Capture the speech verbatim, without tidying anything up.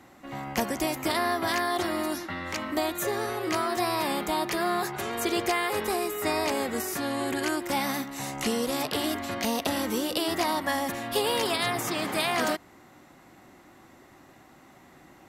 家具で変わる別のデータとすり替えてセーブするか綺麗に エービー ダブル冷やして